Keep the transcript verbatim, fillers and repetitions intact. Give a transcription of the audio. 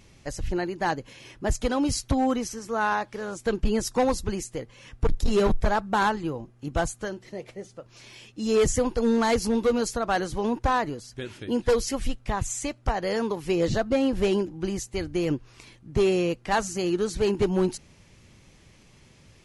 essa finalidade. Mas que não misture esses lacres, as tampinhas com os blister. Porque eu trabalho, e bastante, né, Crespo? E esse é um, um, mais um dos meus trabalhos voluntários. Perfeito. Então, se eu ficar separando, veja bem, vem blister de, de caseiros, vem de muitos